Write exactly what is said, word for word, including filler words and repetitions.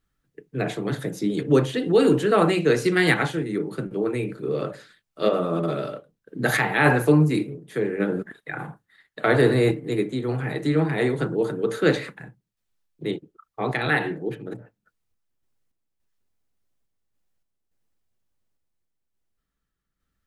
那什么很新颖？我知我有知道那个西班牙是有很多那个呃那海岸的风景，确实是很美呀。而且那那个地中海，地中海有很多很多特产，那个好像橄榄油什么的。